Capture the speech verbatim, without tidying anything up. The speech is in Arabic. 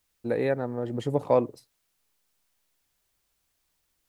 لا ايه، انا مش بشوفك خالص.